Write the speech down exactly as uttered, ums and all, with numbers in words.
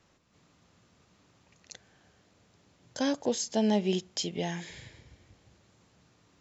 как установить тебя